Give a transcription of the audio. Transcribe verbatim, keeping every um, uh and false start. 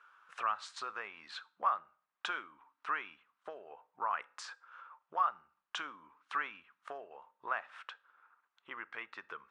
Thrusts are these. One, two, three, four, right. One, two, three, four, left. He repeated them.